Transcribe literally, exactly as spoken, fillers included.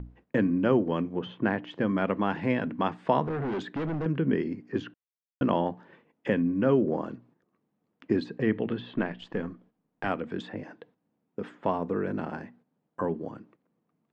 and no one will snatch them out of my hand. My Father who has given them to me is greater than all, and no one is able to snatch them out of his hand. The Father and I are one.